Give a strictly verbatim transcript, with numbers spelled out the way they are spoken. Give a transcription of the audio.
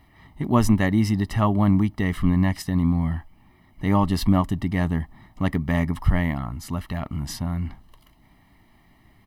It wasn't that easy to tell one weekday from the next anymore. They all just melted together like a bag of crayons left out in the sun.